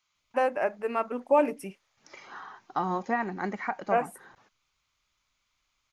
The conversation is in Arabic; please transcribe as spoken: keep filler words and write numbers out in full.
عدد قد ما بالكواليتي. اه فعلا عندك حق طبعا. بس